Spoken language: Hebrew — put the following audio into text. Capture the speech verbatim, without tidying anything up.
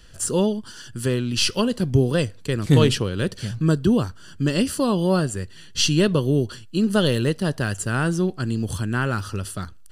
לעצור ולשאול את הבורא, כן, אותו היא שואלת, מדוע? מאיפה הרוע הזה? שיהיה ברור, אם כבר העלית את ההצעה הזו, אני מוכנה להחלפה.